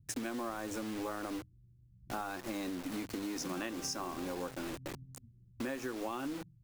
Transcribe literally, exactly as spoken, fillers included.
memorize them, learn them, uh, and you can use them on any song. They'll work on anything. Measure one